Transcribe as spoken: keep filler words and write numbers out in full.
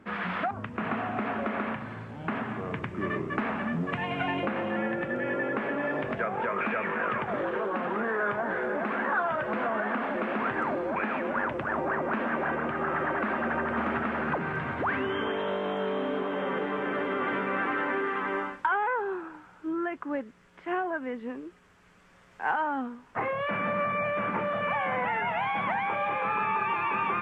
Jump, jump, jump. Liquid television. Oh.